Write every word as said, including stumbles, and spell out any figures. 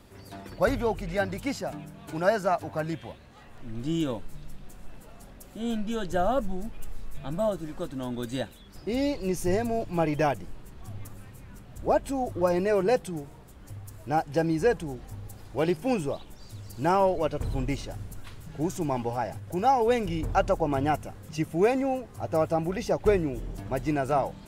Kwa hivyo ukijiandikisha unaweza ukalipwa. Ndio. Hii ndio jawabu ambao tulikuwa tunaongojea. Hii ni sehemu maridadi. Watu wa eneo letu na jamii zetu walifunzwa, nao watatufundisha kuhusu mambo haya. Kunao wengi hata kwa Manyata. Chifu wenyu atawatambulisha kwenyu majina zao.